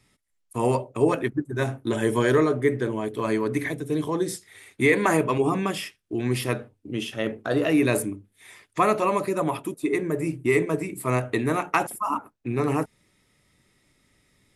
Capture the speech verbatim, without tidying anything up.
فهو هو الايفنت ده لا هيفيرالك جدا وهيوديك حته تاني خالص، يا اما هيبقى مهمش ومش هت... مش هيبقى ليه اي لازمه. فانا طالما كده محطوط يا اما دي يا اما دي، فانا ان انا ادفع ان انا